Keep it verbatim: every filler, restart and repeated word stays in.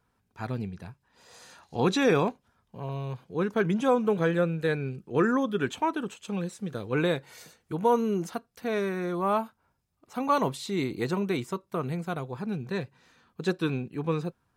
발언입니다. 어제요. 어, 오일팔 민주화운동 관련된 원로들을 청와대로 초청을 했습니다. 원래 이번 사태와 상관없이 예정돼 있었던 행사라고 하는데 어쨌든 이번 사,